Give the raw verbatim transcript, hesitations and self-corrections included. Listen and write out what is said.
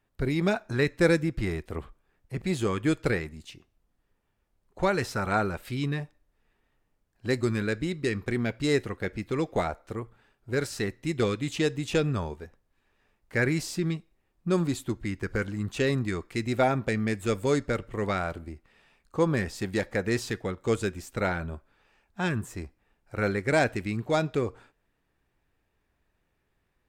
Prima lettera di Pietro, episodio tredici. Quale sarà la fine? Leggo nella Bibbia in Prima Pietro capitolo quattro, versetti dodici a diciannove. Carissimi, non vi stupite per l'incendio che divampa in mezzo a voi per provarvi, come se vi accadesse qualcosa di strano. Anzi, rallegratevi in quanto